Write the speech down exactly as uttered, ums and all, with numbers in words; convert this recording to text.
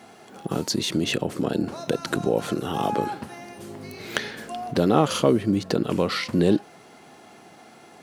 als ich mich auf mein Bett geworfen habe. Danach habe ich mich dann aber schnell